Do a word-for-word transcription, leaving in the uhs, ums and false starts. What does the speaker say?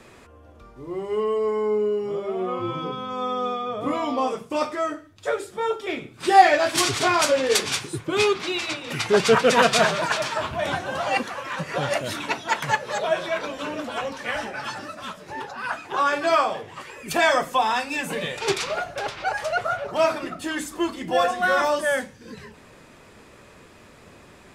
Ooh. Oh. Boo, motherfucker! Too spooky! Yeah, that's what time it is! Spooky! Why is you have the little phone camera? I know! Terrifying, isn't it? Welcome to Too Spooky, boys no and girls! Laughter.